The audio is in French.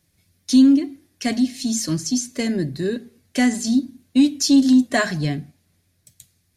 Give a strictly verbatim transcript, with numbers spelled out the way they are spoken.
King qualifie son système de quasi-utilitarien.